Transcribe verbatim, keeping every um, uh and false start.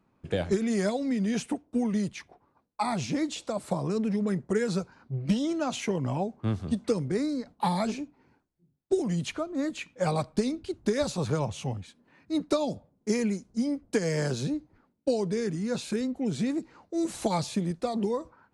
Terra. Ele é um ministro político. A gente está falando de uma empresa binacional uhum. que também age politicamente. Ela tem que ter essas relações. Então, ele, em tese, poderia ser, inclusive, um facilitador